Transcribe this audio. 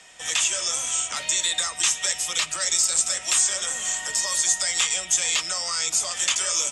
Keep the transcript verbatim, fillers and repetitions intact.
The killer, I did it out respect for the greatest at Staples Center. The closest thing to M J, no, I ain't talking Thriller.